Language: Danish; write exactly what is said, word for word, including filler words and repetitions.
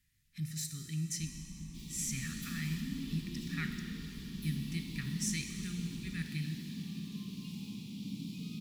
Han forstod ingenting. Særegen ægtepagt. Jamen, den gamle sag kunne da umuligt være gældende.